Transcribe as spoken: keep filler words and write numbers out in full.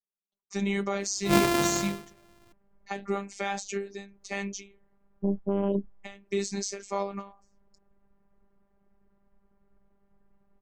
The nearby city of Ceuta had grown faster than Tangier, and business had fallen off.